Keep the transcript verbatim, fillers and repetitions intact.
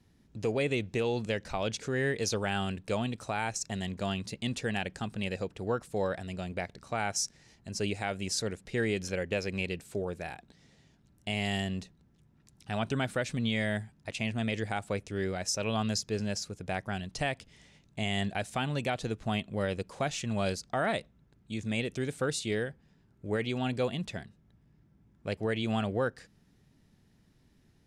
the way they build their college career is around going to class and then going to intern at a company they hope to work for and then going back to class. And so you have these sort of periods that are designated for that. And I went through my freshman year. I changed my major halfway through. I settled on this business with a background in tech. And I finally got to the point where the question was, all right, you've made it through the first year. Where do you want to go intern? Like, where do you want to work?